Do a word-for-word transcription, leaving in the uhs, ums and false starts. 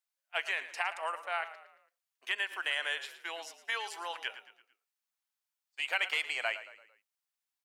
Again, tapped artifact, getting in for damage, feels feels real good. So you kind of gave me an idea.